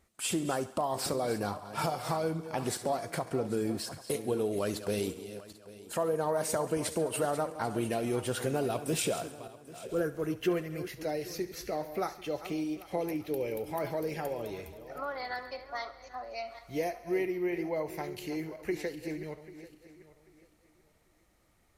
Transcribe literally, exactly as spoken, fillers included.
She made Barcelona her home, and despite a couple of moves, it will always be. Throw in our S L B Sports Roundup, and we know you're just going to love the show. Well, everybody, joining me today is superstar flat jockey Holly Doyle. Hi, Holly, how are you? Good morning, I'm good, thanks. How are you? Yeah, really, really well, thank you. Appreciate you giving your